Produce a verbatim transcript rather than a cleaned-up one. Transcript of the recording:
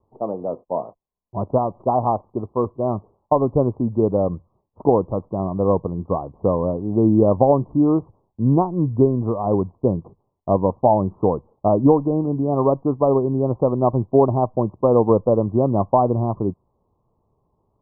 coming thus far. Watch out, Skyhawks get a first down. Although Tennessee did um, score a touchdown on their opening drive. So uh, the uh, Volunteers, not in danger, I would think, of uh, falling short. Uh, your game, Indiana Rutgers, by the way, Indiana seven nothing, four and a half point spread over at BetMGM. Now five and a half for the